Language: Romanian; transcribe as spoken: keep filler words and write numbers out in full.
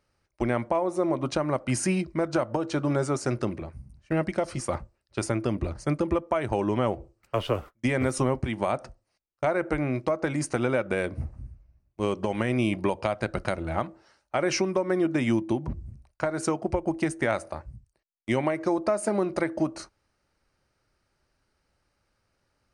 Puneam pauză, mă duceam la P C, mergea, bă, ce Dumnezeu se întâmplă. Și mi-a picat fisa. Ce se întâmplă? Se întâmplă Pi-hole-ul meu. Așa. D N S-ul meu privat, care prin toate listele alea de uh, domenii blocate pe care le am, are și un domeniu de YouTube care se ocupă cu chestia asta. Eu mai căutasem în trecut